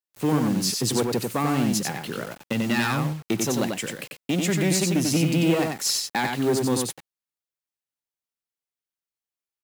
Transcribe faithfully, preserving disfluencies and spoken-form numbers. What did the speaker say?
Performance is what defines Acura, and now it's electric. Introducing the Z D X, Acura's most